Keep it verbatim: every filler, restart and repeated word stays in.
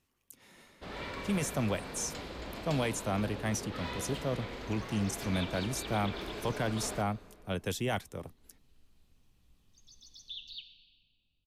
Kim jest Tom Waits? Tom Waits to amerykański kompozytor, multiinstrumentalista, wokalista, ale też i aktor.